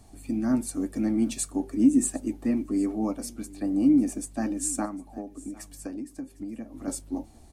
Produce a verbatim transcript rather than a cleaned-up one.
финансово-экономического кризиса и темпы его распространения застали самых опытных специалистов мира врасплох.